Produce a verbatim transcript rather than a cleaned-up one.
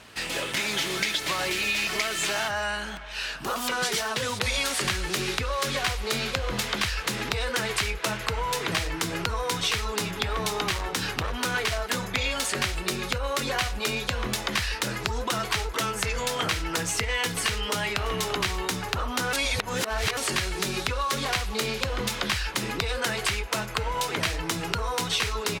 Я вижу лишь твои глаза. Мама, я влюбился в нее, я в нее. Мне найти покоя ни ночью, ни днем. Мама, я влюбился в нее, я в нее. Как глубоко пронзила на сердце мое. Мама, и влюбился в нее, я в нее. Мне найти покоя ни ночью, ни